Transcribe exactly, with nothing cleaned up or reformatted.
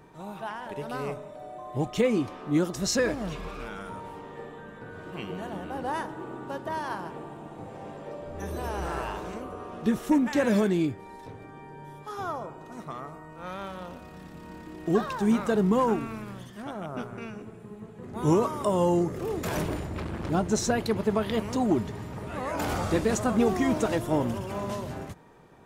Okej, okay, vi gör ett försök. Det funkade, hörni. Och du hittade Mo. Uh-oh. Jag är inte säker på att det var rätt ord. Det är bäst att ni åker ut därifrån.